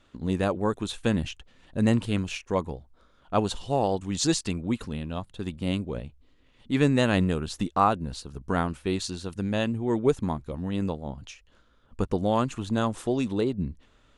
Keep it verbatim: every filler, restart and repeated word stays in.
That work was finished, and then came a struggle. I was hauled, resisting weakly enough, to the gangway. Even then I noticed the oddness of the brown faces of the men who were with Montgomery in the launch. But the launch was now fully laden.